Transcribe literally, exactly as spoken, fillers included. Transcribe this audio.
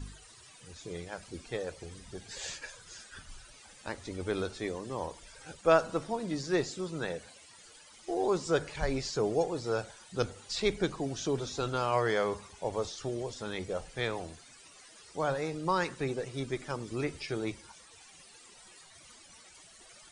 So you have to be careful with acting ability or not. But the point is this, wasn't it? What was the case, or what was the, the typical sort of scenario of a Schwarzenegger film? Well, it might be that he becomes literally